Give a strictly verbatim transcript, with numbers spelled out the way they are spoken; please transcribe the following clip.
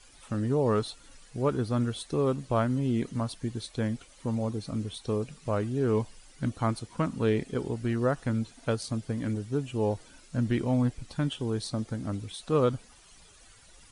from yours. What is understood by me must be distinct from what is understood by you, and consequently it will be reckoned as something individual and be only potentially something understood,